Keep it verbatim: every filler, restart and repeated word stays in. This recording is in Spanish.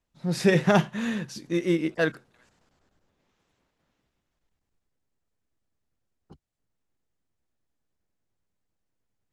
O sea, y, y- el-